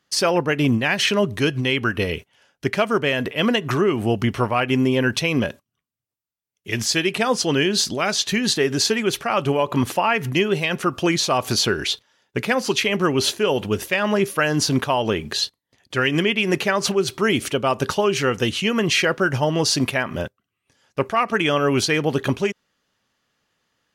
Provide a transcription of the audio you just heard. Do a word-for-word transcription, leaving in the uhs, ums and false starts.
celebrating National Good Neighbor Day. The cover band Eminent Groove will be providing the entertainment. In City Council news, last Tuesday, the city was proud to welcome five new Hanford police officers. The council chamber was filled with family, friends, and colleagues. During the meeting, the council was briefed about the closure of the Human Shepherd homeless encampment. The property owner was able to complete